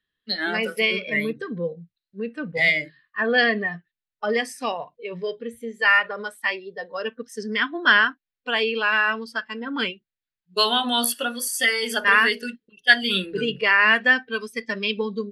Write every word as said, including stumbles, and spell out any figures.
Não, Mas tá é, é muito bom, muito bom. É. Alana, olha só, eu vou precisar dar uma saída agora, porque eu preciso me arrumar para ir lá almoçar com a minha mãe. Bom almoço para vocês, aproveita tá? o dia que tá lindo. Obrigada, para você também, bom domingo.